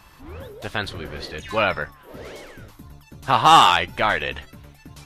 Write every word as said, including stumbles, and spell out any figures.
Defense will be boosted. Whatever. Haha, I guarded.